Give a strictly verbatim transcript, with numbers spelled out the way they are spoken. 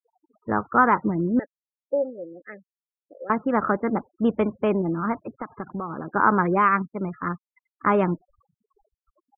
แล้วก็แบบเหมือนแบบกุ้งอย่างนี้อ่ะแต่ว่าที่แบบเขาจะแบบบีบเป็นๆเนาะให้จับจากบ่อแล้วก็เอามาย่างใช่ไหมคะอ่ะอย่าง